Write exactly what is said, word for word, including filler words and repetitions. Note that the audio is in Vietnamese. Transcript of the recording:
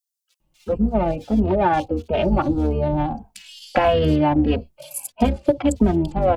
Đúng rồi, có nghĩa là tuổi trẻ mọi người, à, cày làm việc hết sức hết mình, xong rồi